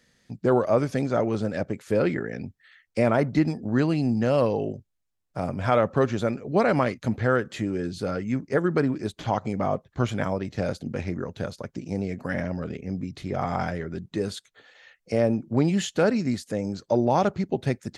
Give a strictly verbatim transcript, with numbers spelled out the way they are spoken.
There were other things I was an epic failure in, and I didn't really know um, how to approach this. And what I might compare it to is uh, you. Everybody is talking about personality test and behavioral tests like the Enneagram or the M B T I or the DISC. And when you study these things, a lot of people take the